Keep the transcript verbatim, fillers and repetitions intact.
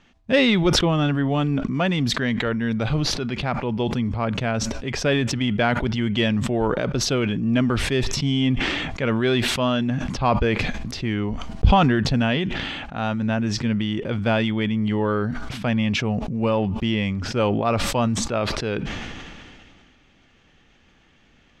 Hey, what's going on, everyone? My name is Grant Gardner, the host of the Capital Adulting Podcast. Excited to be back with you again for episode number fifteen. Got a really fun topic to ponder tonight, um, and that is going to be evaluating your financial well-being. So a lot of fun stuff to